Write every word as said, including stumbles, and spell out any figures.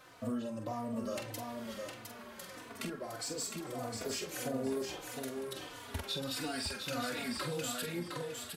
on the bottom of the bottom of the gearboxes. Gearbox push it forward. So it's nice that I can close to you, close to